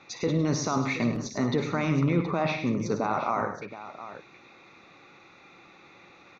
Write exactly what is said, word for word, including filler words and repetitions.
hidden assumptions, and to frame new questions about art.